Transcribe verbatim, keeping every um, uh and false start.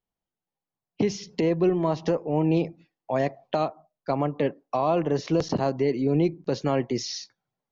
His stablemaster Oni Oyakata commented, All wrestlers have their unique personalities.